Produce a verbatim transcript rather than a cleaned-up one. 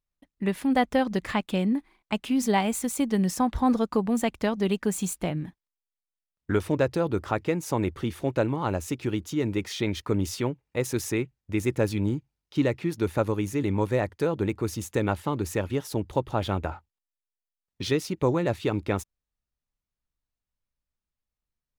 Le fondateur de Kraken accuse la S E C de ne s'en prendre qu'aux bons acteurs de l'écosystème. Le fondateur de Kraken s'en est pris frontalement à la Security and Exchange Commission, S E C, des États-Unis, qui l'accuse de favoriser les mauvais acteurs de l'écosystème afin de servir son propre agenda. Jesse Powell affirme qu'un